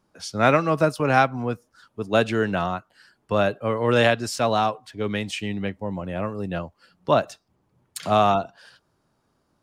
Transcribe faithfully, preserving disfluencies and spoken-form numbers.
And I don't know if that's what happened with, with Ledger or not, but or, or they had to sell out to go mainstream to make more money. I don't really know. But uh,